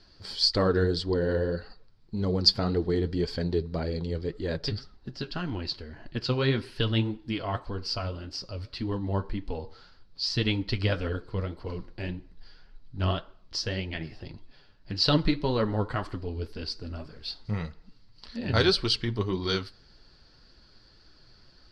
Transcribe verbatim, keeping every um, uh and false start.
starters where no one's found a way to be offended by any of it yet. It's, it's a time waster. It's a way of filling the awkward silence of two or more people sitting together, quote unquote, and not saying anything. And some people are more comfortable with this than others. Hmm. I just wish people who live